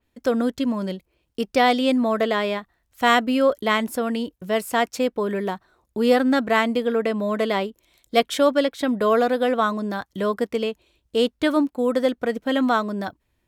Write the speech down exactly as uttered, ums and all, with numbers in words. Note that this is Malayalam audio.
തൊണ്ണൂറ്റിമൂന്നിൽ ഇറ്റാലിയൻ മോഡലായ ഫാബിയോ ലാൻസോണി വെർസാഛെ പോലുള്ള ഉയർന്ന ബ്രാൻഡുകളുടെ മോഡലായി ലക്ഷോപലക്ഷം ഡോളറുകൾ വാങ്ങുന്ന ലോകത്തിലെ ഏറ്റവും കൂടുതൽ പ്രതിഫലം വാങ്ങുന്ന